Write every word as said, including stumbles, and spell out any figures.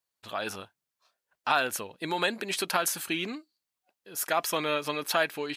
Reise. Also, im Moment bin ich total zufrieden. Es gab so eine, so eine Zeit, wo ich